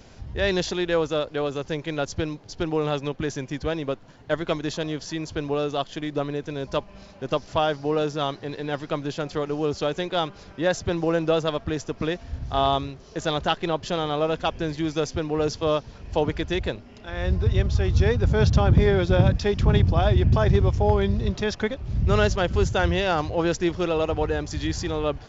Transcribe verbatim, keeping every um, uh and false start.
Yeah, initially there was a there was a thinking that spin spin bowling has no place in T twenty, but every competition you've seen spin bowlers actually dominating the top the top five bowlers um, in, in every competition throughout the world. So I think um, yes, spin bowling does have a place to play. Um, it's an attacking option, and a lot of captains use the spin bowlers for for wicket taking. And the M C G, the first time here as a T twenty player. You played here before in, in Test cricket? No, no, it's my first time here. Um, obviously, you've heard a lot about the M C G, seen a lot of